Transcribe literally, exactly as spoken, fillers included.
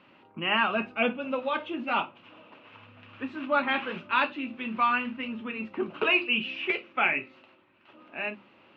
Now, let's open the watches up. This is what happens. Archie's been buying things when he's completely shit-faced. And